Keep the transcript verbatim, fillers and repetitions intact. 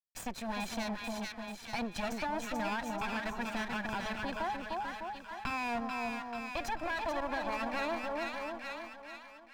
situation and just us, not one hundred percent on other people. Um, it took Mark a little bit longer.